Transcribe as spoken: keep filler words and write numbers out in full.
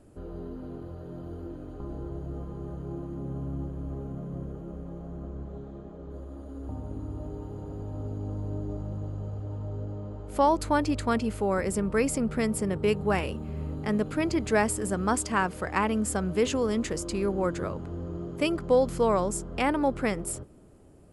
Fall twenty twenty-four is embracing prints in a big way, and the printed dress is a must-have for adding some visual interest to your wardrobe. Think bold florals, animal prints,